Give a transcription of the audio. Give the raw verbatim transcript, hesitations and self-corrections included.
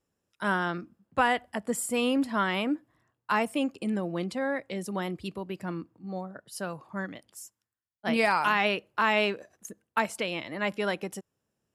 Um, but at the same time, I think in the winter is when people become more so hermits. Like yeah. I, I, I stay in, and I feel like it's